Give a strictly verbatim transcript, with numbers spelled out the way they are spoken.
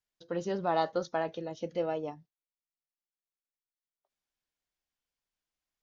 precios baratos para que la gente vaya.